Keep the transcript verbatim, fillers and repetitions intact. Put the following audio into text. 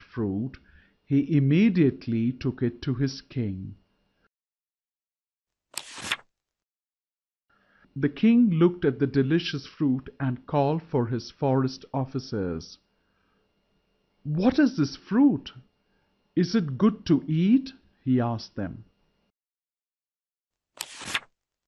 fruit, he immediately took it to his king. The king looked at the delicious fruit and called for his forest officers. "What is this fruit? Is it good to eat?" he asked them.